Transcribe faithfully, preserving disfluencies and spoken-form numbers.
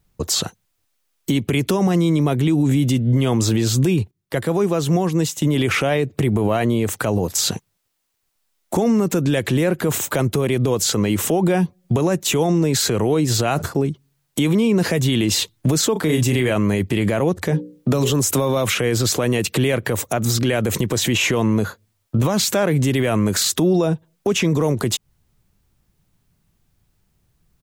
И притом они не могли увидеть днем звезды, каковой возможности не лишает пребывание в колодце. Комната для клерков в конторе Додсона и Фога была темной, сырой, затхлой, и в ней находились высокая деревянная перегородка, долженствовавшая заслонять клерков от взглядов непосвященных, два старых деревянных стула, очень громко